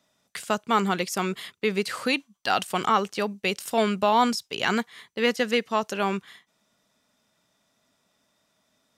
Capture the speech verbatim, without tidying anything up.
för att man har liksom blivit skyddad från allt jobbigt från barnsben. Det vet jag vi pratade om